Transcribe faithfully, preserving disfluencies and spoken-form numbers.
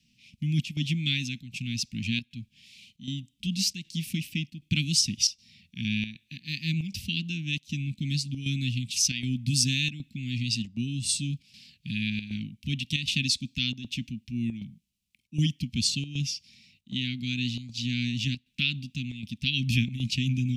me motiva demais a continuar esse projeto. E tudo isso daqui foi feito para vocês. É, é, é muito foda ver que no começo do ano a gente saiu do zero com a agência de bolso. É, o podcast era escutado tipo por oito pessoas. E agora a gente já, já tá do tamanho que tá. Obviamente ainda não